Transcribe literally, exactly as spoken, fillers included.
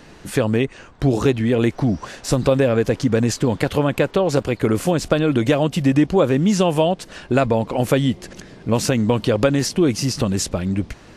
fermé pour réduire les coûts. Santander avait acquis Banesto en quatre-vingt-quatorze après que le fonds espagnol de garantie des dépôts avait mis en vente la banque en faillite. L'enseigne bancaire Banesto existe en Espagne depuis.